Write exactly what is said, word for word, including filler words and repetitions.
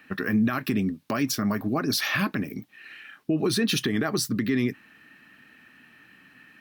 and not getting bites. I'm like, what is happening? Well, what was interesting, and that was the beginning.